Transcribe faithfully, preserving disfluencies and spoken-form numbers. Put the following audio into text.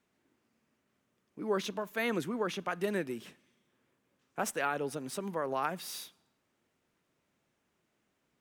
We worship our families. We worship identity. That's the idols in some of our lives.